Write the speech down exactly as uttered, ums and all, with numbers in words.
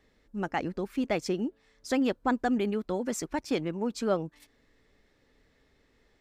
mà cả yếu tố phi tài chính. Doanh nghiệp quan tâm đến yếu tố về sự phát triển về môi trường,